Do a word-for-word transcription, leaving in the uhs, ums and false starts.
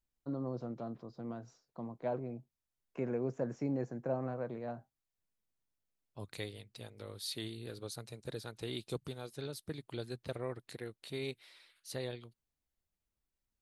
No me gustan tanto, soy más como que alguien que le gusta el cine centrado en la realidad. Ok, entiendo. Sí, es bastante interesante. ¿Y qué opinas de las películas de terror? Creo que si hay algo